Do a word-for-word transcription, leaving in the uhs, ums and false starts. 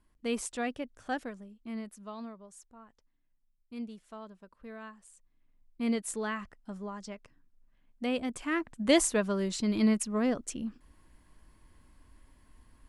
They strike it cleverly in its vulnerable spot, in default of a cuirass, in its lack of logic. They attacked this revolution in its royalty.